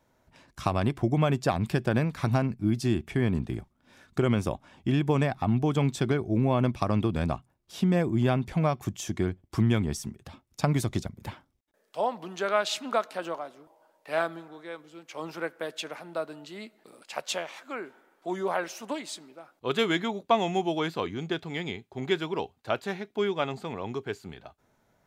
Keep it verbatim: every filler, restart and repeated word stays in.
가만히 보고만 있지 않겠다는 강한 의지 표현인데요. 그러면서 일본의 안보 정책을 옹호하는 발언도 내놔 힘에 의한 평화 구축을 분명히 했습니다. 장규석 기자입니다. 더 문제가 심각해져가지고 대한민국에 무슨 전술핵 배치를 한다든지 자체 핵을 보유할 수도 있습니다. 어제 외교국방 업무보고에서 윤 대통령이 공개적으로 자체 핵 보유 가능성을 언급했습니다.